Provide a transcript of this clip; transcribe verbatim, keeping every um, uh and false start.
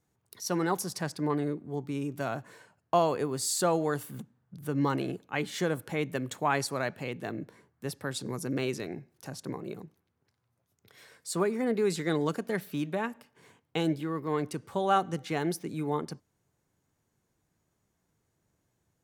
Someone else's testimony will be the, oh, it was so worth the money. I should have paid them twice what I paid them. This person was amazing testimonial. So what you're going to do is you're going to look at their feedback and you're going to pull out the gems that you want to